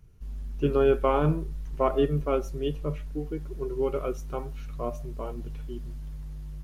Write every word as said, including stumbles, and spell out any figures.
Die neue Bahn war ebenfalls meterspurig und wurde als Dampfstraßenbahn betrieben.